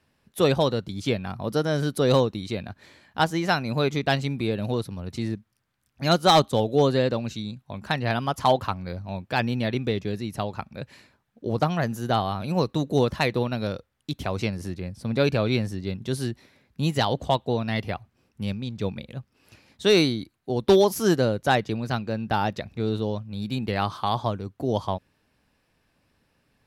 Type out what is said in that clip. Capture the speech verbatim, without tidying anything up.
最后的底线啊，我、哦、真的是最后的底线啊。啊，实际上你会去担心别人或者什么的，其实你要知道走过这些东西，哦，看起来他妈超扛的，哦，干你娘，林北觉得自己超扛的，我当然知道啊，因为我度过太多那个一条线的时间。什么叫一条线的时间？就是你只要跨过那一条，你的命就没了。所以我多次的在节目上跟大家讲，就是说你一定得要好好的过好